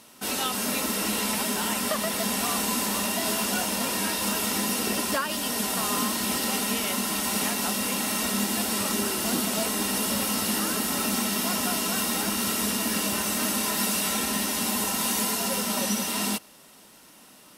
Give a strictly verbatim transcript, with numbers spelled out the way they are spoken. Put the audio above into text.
Dining car. Yeah, yeah, lovely.